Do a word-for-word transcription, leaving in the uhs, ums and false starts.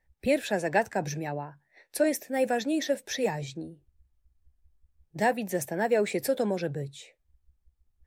Pierwsza zagadka brzmiała: co jest najważniejsze w przyjaźni? Dawid zastanawiał się, co to może być.